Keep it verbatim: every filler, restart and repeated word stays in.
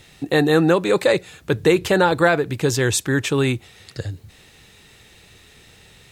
And, and they'll be okay. But they cannot grab it because they're spiritually dead.